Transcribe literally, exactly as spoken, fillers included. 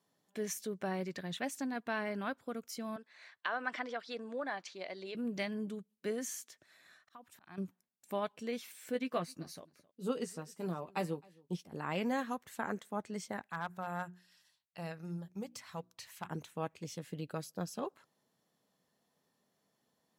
bist du bei Die drei Schwestern dabei, Neuproduktion. Aber man kann dich auch jeden Monat hier erleben, denn du bist hauptverantwortlich für die Ghost Soap. So ist das, genau. Also nicht alleine Hauptverantwortliche, aber ähm, mit Hauptverantwortliche für die Ghost Soap.